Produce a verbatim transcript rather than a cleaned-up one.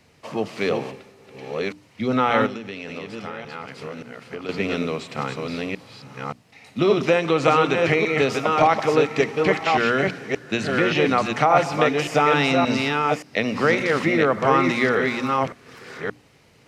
fulfilled. You and I are living in those times. We're living in those times. Luke then goes on to paint this apocalyptic picture, this vision of cosmic signs and great fear upon the earth.